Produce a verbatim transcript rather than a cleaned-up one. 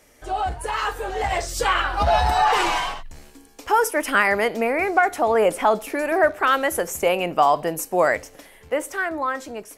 Post-retirement, Marion Bartoli has held true to her promise of staying involved in sport, this time launching